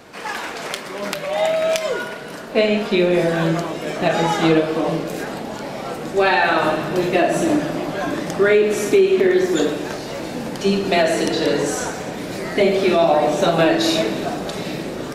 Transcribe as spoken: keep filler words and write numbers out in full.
Thank you, Aaron. That was beautiful. Wow, we've got some great speakers with deep messages. Thank you all so much.